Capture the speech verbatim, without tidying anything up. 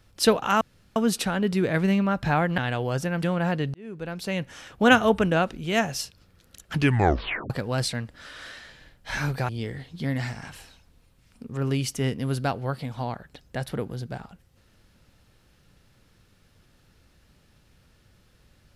So I, I was trying to do everything in my power. Night I wasn't. I'm doing what I had to do. But I'm saying when I opened up, yes, I did more. Look at Western. Oh, God, a year, year and a half. Released it, and it was about working hard. That's what it was about.